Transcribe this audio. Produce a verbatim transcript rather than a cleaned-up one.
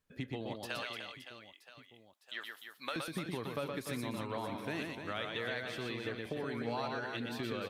People won't tell you. You're, you're, most people are focusing on the wrong thing, right? They're actually they're pouring water into a